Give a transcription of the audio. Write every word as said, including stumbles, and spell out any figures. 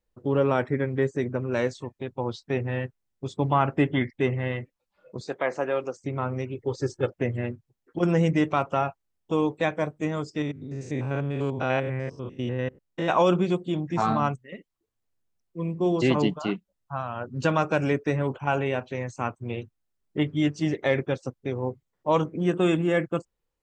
पूरा लाठी डंडे से एकदम लैस होके पहुंचते हैं, उसको मारते पीटते हैं, उससे पैसा जबरदस्ती मांगने की कोशिश करते हैं, वो नहीं दे पाता तो क्या करते हैं, उसके जैसे घर में जो गाय है होती है या और भी जो कीमती हाँ। सामान है उनको वो जी जी साहूकार जी। हाँ जमा कर लेते हैं, उठा ले आते हैं साथ में। एक ये चीज ऐड कर सकते हो। और ये तो ये भी ऐड कर